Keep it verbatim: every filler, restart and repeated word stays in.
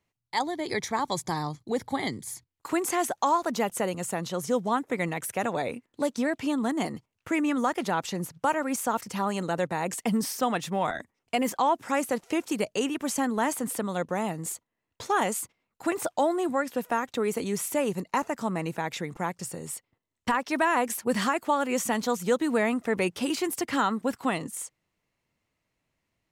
Elevate your travel style with Quince. Quince has all the jet-setting essentials you'll want for your next getaway, like European linen, premium luggage options, buttery soft Italian leather bags, and so much more. And is all priced at fifty to eighty percent less than similar brands. Plus, Quince only works with factories that use safe and ethical manufacturing practices. Pack your bags with high-quality essentials you'll be wearing for vacations to come with Quince.